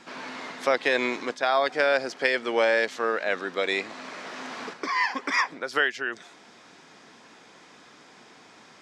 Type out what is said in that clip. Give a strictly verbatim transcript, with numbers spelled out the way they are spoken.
Fucking Metallica has paved the way for everybody. That's very true.